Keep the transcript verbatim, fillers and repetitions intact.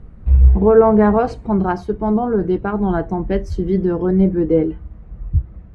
Roland Garros prendra cependant le départ dans la tempête suivi de René Bedel.